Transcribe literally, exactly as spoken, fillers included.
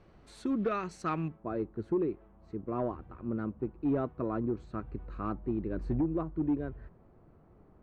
Sudah sampai ke Sule, si pelawak tak menampik ia terlanjur sakit hati dengan sejumlah tudingan